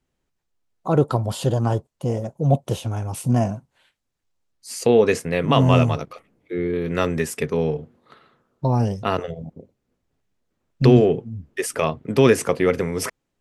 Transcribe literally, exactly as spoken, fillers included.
あるかもしれないって思ってしまいますね。そうですね。まあ、まだまだええ、活なんですけど、はい。あの、うん、どうですかどうですかと言われても難しい。